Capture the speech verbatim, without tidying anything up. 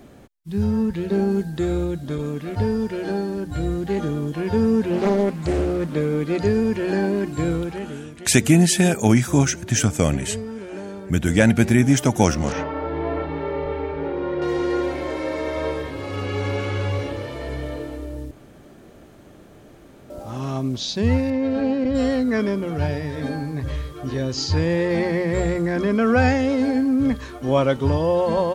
Ξεκίνησε ο ήχος της οθόνης με τον Γιάννη Πετρίδη στο Κόσμος. I'm singing in the rain, just singing in the rain. What a glory.